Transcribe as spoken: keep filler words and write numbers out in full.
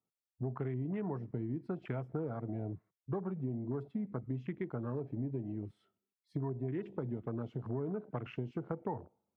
В Украине может появиться частная армия. Добрый день, гости и подписчики канала Фемида Ньюс. Сегодня речь пойдет о наших воинах, прошедших АТО.